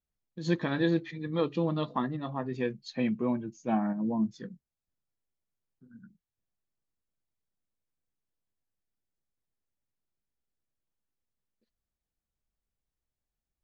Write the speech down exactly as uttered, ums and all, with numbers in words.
就是可能就是平时没有中文的环境的话，这些成语不用就自然而然忘记了。嗯，